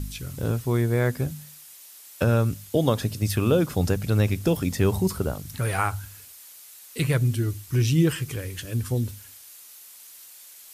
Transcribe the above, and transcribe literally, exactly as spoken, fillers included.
uh, voor je werken. Um, ondanks dat je het niet zo leuk vond, heb je dan denk ik toch iets heel goed gedaan. Nou ja, ik heb natuurlijk plezier gekregen. En ik vond